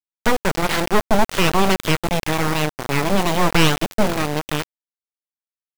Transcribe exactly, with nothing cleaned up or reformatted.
ต้องบอกว่าทางผู้ค้านี่นะคะบริการโรงแรมของเรามีนโยบายให้คืนเงินนะคะ